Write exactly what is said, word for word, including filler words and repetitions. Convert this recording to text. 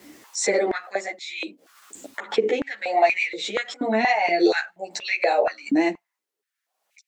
ser uma coisa de... Porque tem também uma energia que não é muito legal ali, né?